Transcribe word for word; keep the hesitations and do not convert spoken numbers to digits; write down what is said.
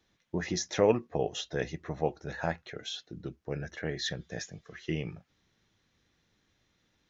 With his troll post, he provoked the hackers to do penetration testing for him.